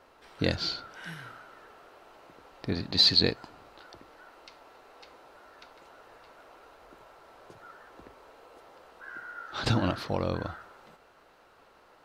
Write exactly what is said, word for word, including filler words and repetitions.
Yes. This is it. I don't want to fall over.